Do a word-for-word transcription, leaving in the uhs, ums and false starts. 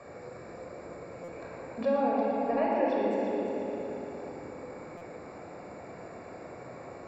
Джордж, давай дружить.